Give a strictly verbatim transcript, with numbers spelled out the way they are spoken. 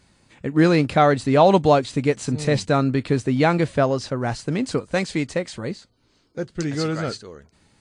It really encouraged the older blokes to get some mm. tests done because the younger fellas harassed them into it. Thanks for your text, Reese. That's pretty That's good, a isn't great it? Story.